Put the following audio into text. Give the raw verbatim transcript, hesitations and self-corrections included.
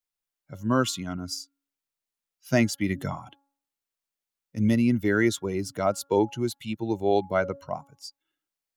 have mercy on us. Thanks be to God. In many and various ways, God spoke to his people of old by the prophets.